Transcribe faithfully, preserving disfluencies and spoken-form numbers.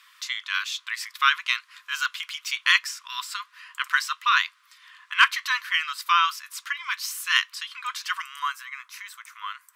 two dash three sixty-five again. There's a P P T X also, and press apply. And after you're done creating those files, it's pretty much set. So you can go to different ones and you're going to choose which one.